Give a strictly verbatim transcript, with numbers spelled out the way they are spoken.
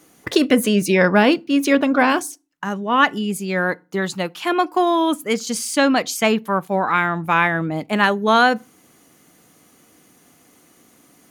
Keep is easier, right? Easier than grass? A lot easier. There's no chemicals. It's just so much safer for our environment. And I love